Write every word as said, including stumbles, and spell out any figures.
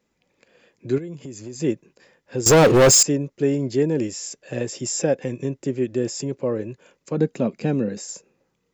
During his visit, Hazard was seen playing journalist as he sat and interviewed the Singaporean for the club cameras